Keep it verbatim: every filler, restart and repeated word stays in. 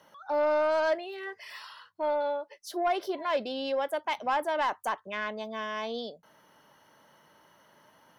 เออ เนี่ย เออ ช่วยคิดหน่อยดีว่าจะแตะ ว่าจะแบบจัดงานยังไง?